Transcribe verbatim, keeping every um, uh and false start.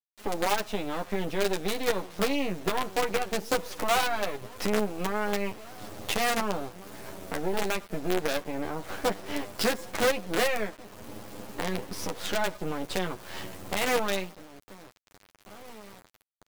for watching. I hope you enjoyed the video. Please don't forget to subscribe to my channel. I really like to do that, you know. Just click there and subscribe to my channel. Anyway,